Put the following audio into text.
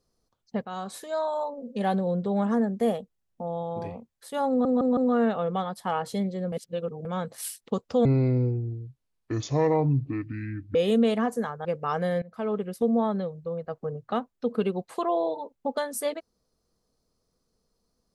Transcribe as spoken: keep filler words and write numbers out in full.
제가 수영이라는 운동을 하는데, 어, 네. 수영을 얼마나 잘 아시는지는 말씀드리겠지만, 보통 어, 네, 사람들이, 매일매일 하진 않아요. 많은 칼로리를 소모하는 운동이다 보니까, 또 그리고 프로 혹은 세미